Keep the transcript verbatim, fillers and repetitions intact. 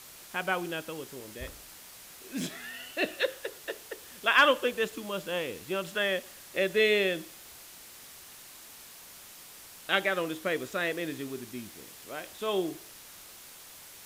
How about we not throw it to him, Dak? Like, I don't think that's too much to ask. You understand? And then I got on this paper, same energy with the defense, right? So